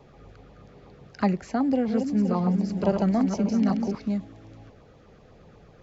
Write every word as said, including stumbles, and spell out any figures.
александра розенбаум с братаном сидим на кухне.